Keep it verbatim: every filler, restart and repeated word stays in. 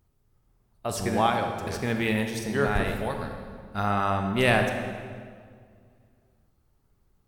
That's it's gonna, wild. It's going to be an interesting You're night. You're a performer. Um, yeah.